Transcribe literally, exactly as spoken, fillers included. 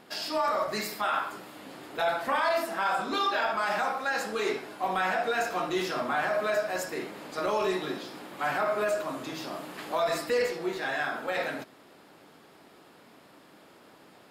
Sure of this fact, that Christ has looked at my helpless way, or my helpless condition, my helpless estate. It's an old English. My helpless condition, or the state in which I am, where I can